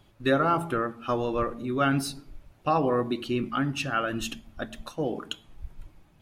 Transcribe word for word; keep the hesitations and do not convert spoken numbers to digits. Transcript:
Thereafter, however, Yuan's power became unchallenged at court.